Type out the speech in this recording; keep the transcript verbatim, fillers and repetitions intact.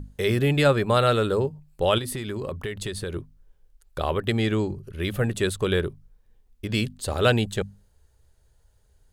Air India విమానాలలో పాలసీలు update చేసారు, కాబట్టి మీరు రీఫండ్ చేసుకోలేరు. ఇది చాలా నీచం.